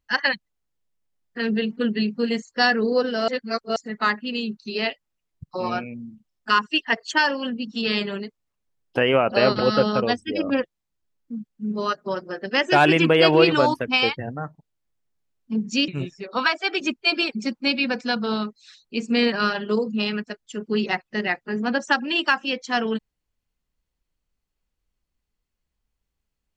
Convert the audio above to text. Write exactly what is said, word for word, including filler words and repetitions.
बिल्कुल बिल्कुल, इसका रोल उसने पार्टी नहीं किया है। और हम्म। काफी अच्छा रोल भी किया है इन्होंने। सही बात है, बहुत अच्छा अ, रोल वैसे भी किया। मैं- बहुत बहुत बहुत वैसे इसमें स्टालिन भैया जितने वो भी ही बन लोग सकते हैं। थे, है ना। जी जी जी, और वैसे भी जितने भी जितने भी मतलब अ, इसमें अ, लोग हैं, मतलब जो कोई एक्टर एक्ट्रेस, मतलब सबने ही काफी अच्छा रोल